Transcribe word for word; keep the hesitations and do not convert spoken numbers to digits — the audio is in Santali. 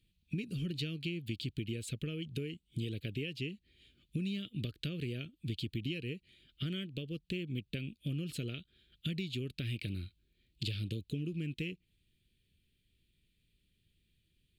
ᱢᱤᱫ ᱦᱚᱲ ᱡᱟᱣᱜᱮ ᱣᱤᱠᱤᱯᱤᱰᱤᱭᱟ ᱥᱟᱯᱲᱟᱣᱤᱡ ᱫᱚᱭ ᱧᱮᱞ ᱟᱠᱟᱫᱮᱭᱟ ᱡᱮ ᱩᱱᱤᱭᱟᱜ ᱵᱟᱠᱛᱟᱣ ᱨᱮᱭᱟᱜ ᱣᱤᱠᱤᱯᱤᱰᱤᱭᱟ ᱨᱮ ᱟᱱᱟᱴ ᱵᱟᱵᱚᱫ ᱛᱮ ᱢᱤᱫᱴᱟᱝ ᱚᱱᱚᱞ ᱥᱟᱞᱟᱜ ᱟᱹᱰᱤ ᱡᱳᱲ ᱛᱟᱦᱮᱸ ᱠᱟᱱᱟ, ᱡᱟᱦᱟᱸ ᱫᱚ ᱠᱩᱢᱲᱩ ᱢᱮᱱᱛᱮ